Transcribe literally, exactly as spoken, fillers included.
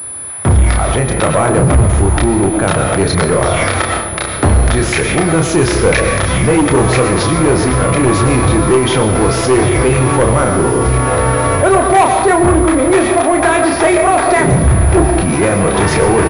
A gente trabalha para um futuro cada vez melhor. De segunda a sexta, Neyton Santos Dias e Camilo Smith deixam você bem informado. Eu não posso ser o único ministro da comunidade sem processo. O que é notícia hoje?